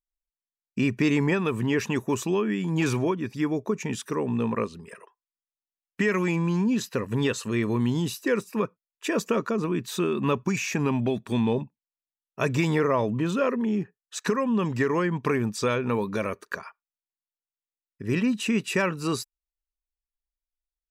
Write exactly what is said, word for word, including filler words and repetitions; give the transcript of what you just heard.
и перемена внешних условий низводит его к очень скромным размерам. Первый министр вне своего министерства часто оказывается напыщенным болтуном, а генерал без армии – скромным героем провинциального городка. Величие Чарльза